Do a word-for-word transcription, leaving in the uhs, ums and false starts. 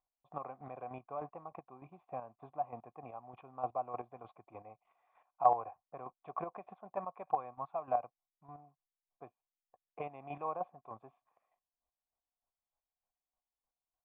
no, re- me remito al tema que tú dijiste antes, la gente tenía muchos más valores de los que tiene ahora. Pero yo creo que este es un tema que podemos hablar mm, pues en mil horas, entonces